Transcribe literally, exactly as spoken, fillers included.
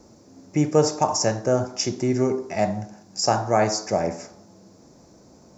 People's Park Centre Chitty Road and Sunrise Drive